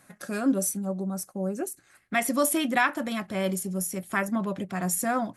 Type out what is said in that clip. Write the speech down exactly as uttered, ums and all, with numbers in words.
marcando, assim, algumas coisas. Mas se você hidrata bem a pele, se você faz uma boa preparação,